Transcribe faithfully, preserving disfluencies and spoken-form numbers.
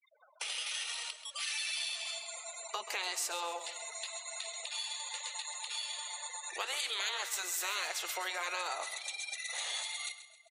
Okay, so what did he manage to Zax before he got up?